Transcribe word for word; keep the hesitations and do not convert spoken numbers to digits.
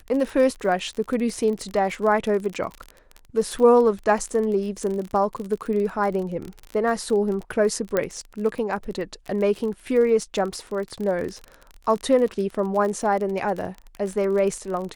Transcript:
In the first rush, the kudu seemed to dash right over Jock, the swirl of dust and leaves and the bulk of the kudu hiding him. Then I saw him close abreast, looking up at it and making furious jumps for its nose, alternately from one side and the other, as they raced along